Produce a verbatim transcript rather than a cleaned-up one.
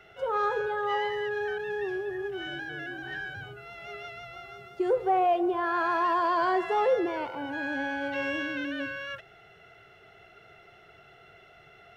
cho nhau. Chứ về nhà dối mẹ